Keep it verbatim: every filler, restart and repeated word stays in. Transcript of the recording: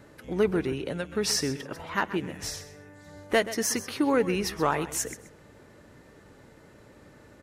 liberty, and the pursuit of happiness. That to secure these rights,